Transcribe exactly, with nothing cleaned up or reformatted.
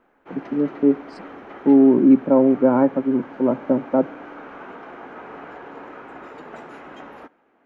Precisa ser, tipo, ir pra um lugar e fazer musculação, sabe?